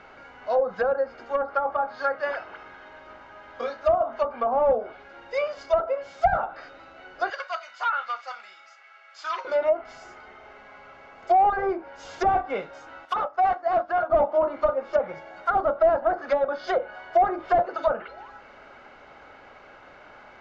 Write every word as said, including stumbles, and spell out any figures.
Oh, Zelda, is the four Star Foxes right there? But all the fucking behold, these fucking suck! Look at the fucking times on some of these. Two minutes, forty seconds! How fast did Zelda go forty fucking seconds? That was a fast racing game, but shit, forty seconds of what?